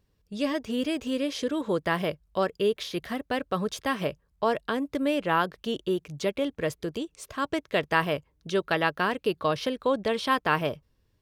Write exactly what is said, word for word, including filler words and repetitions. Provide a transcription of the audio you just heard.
यह धीरे धीरे शुरू होता है और एक शिखर पर पहुँचता है और अंत में राग की एक जटिल प्रस्तुति स्थापित करता है जो कलाकार के कौशल को दर्शाता है।